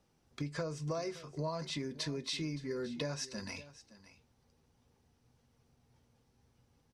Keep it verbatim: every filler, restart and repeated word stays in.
Because life wants you to achieve your destiny.